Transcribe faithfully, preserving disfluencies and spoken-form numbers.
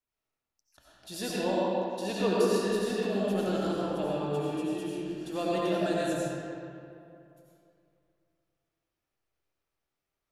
Tu sais quoi? Tu sais quoi? Tu sais, tu sais comment tu vas t'attraper, tu, tu, tu, tu vas make la mayonnaise.